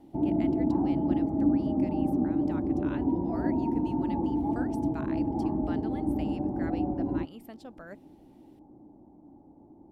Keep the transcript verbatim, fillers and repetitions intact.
Get entered to win one of three goodies from DockATot, or you can be one of the first five to bundle and save, grabbing the My Essential Birth